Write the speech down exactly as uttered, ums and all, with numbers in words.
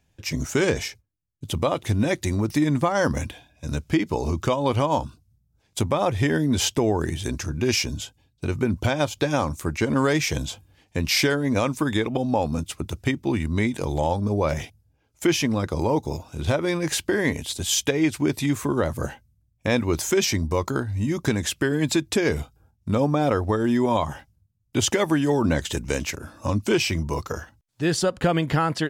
Catching fish. It's about connecting with the environment and the people who call it home. It's about hearing the stories and traditions that have been passed down for generations and sharing unforgettable moments with the people you meet along the way. Fishing like a local is having an experience that stays with you forever. And with Fishing Booker, you can experience it too, no matter where you are. Discover your next adventure on Fishing Booker. This upcoming concert